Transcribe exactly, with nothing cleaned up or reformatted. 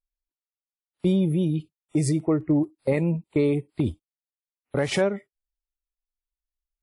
P V is equal to N K T. Pressure